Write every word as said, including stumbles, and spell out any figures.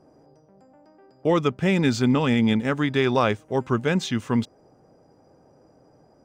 Or the pain is annoying in everyday life or prevents you from